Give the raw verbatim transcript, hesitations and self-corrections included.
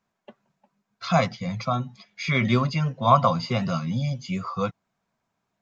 太田川是流经广岛县的一级河川。